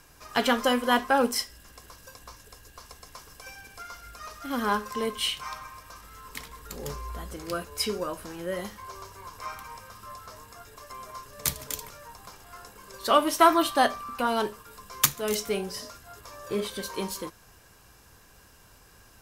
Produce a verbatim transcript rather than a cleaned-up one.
I jumped over that boat. Haha, glitch. Oh, that didn't work too well for me there. So I've established that going on those things is just instant.